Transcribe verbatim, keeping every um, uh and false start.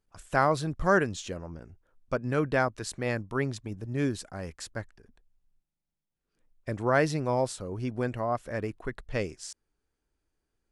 A thousand pardons, gentlemen, but no doubt this man brings me the news I expected." And rising also, he went off at a quick pace.